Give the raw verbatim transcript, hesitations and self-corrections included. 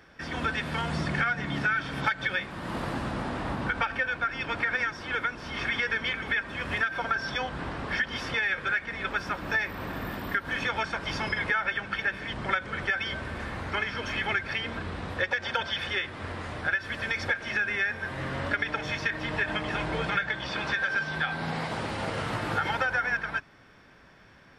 De défense, crâne et visage fracturés. Le parquet de Paris requérait ainsi le vingt-six juillet deux mille l'ouverture d'une information judiciaire de laquelle il ressortait que plusieurs ressortissants bulgares ayant pris la fuite pour la Bulgarie dans les jours suivant le crime étaient identifiés à la suite d'une expertise A D N comme étant susceptibles d'être mis en cause dans la commission de cet assassinat. Un mandat d'arrêt international